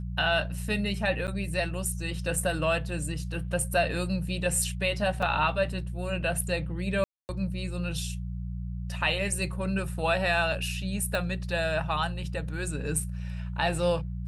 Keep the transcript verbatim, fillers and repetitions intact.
äh, finde ich halt irgendwie sehr lustig, dass da Leute sich, dass, dass da irgendwie das später verarbeitet wurde, dass der Greedo irgendwie so eine Sch- Teilsekunde vorher schießt, damit der Hahn nicht der Böse ist. Also.